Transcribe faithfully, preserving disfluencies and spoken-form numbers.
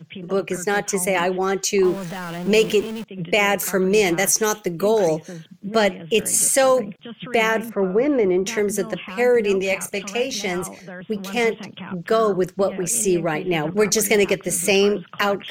The book is not to say I want to make it bad for men. That's not the goal. But it's so bad for women in terms of the parity and the expectations. We can't go with what we see right now. We're just going to get the same outcome.